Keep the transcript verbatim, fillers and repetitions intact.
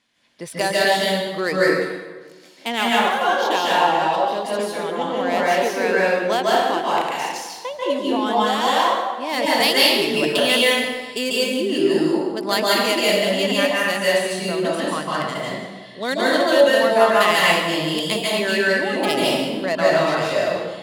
Discussion, Discussion group. group. And our, and our final shout-out goes to Rhonda Morris, who wrote Love the Podcast. Thank you, Rhonda. Yes, yes, thank you. you. And if you would like, like to get immediate access to bonus content, learn a little bit more about Agony, and hear your name read on our show,